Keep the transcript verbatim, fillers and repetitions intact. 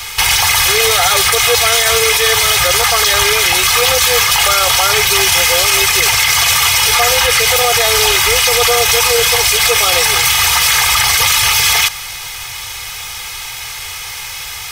આ ઉપરથી પાણી આવ્યું છે, મને ઘરમાં પાણી આવ્યું, નીચેનું જે પાણી જોઈ શકો નીચે એ પાણી જે ખેતરમાંથી આવી રહ્યું જોઈ શકો તો કેટલું એકદમ શુદ્ધ પાણી છે.